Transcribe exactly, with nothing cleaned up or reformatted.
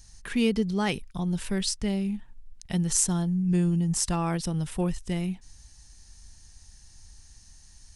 created light on the first day, and the sun, moon, and stars on the fourth day.